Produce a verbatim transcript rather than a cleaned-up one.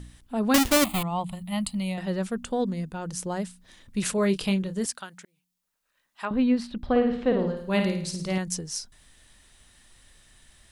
I went over all that Antonio had ever told me about his life before he came to this country. How he used to play the fiddle at weddings and dances.